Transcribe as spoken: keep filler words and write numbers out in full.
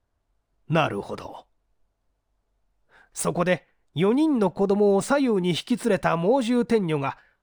なるほど。そこでよにんの子供を左右に引き連れた猛獣天女が